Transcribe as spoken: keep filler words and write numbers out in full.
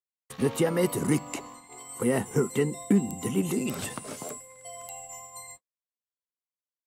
Løsnet jeg med et rykk, for jeg hørte en underlig lyd.